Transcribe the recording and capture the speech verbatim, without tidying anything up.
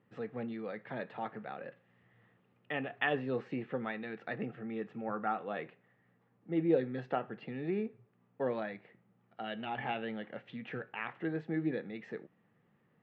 like when you like kind of talk about it. And as you'll see from my notes, I think for me it's more about like maybe like missed opportunity or like uh, not having like a future after this movie that makes it